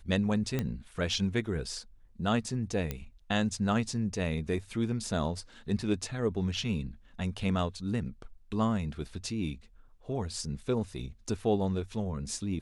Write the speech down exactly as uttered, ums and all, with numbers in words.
Men went in, fresh and vigorous, night and day, and night and day they threw themselves into the terrible machine, and came out limp, blind with fatigue, hoarse and filthy, to fall on the floor and sleep.